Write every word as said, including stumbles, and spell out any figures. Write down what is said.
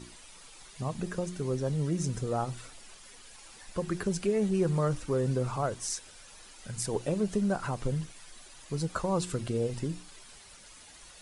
not because there was any reason to laugh, but because gaiety and mirth were in their hearts, and so everything that happened was a cause for gaiety.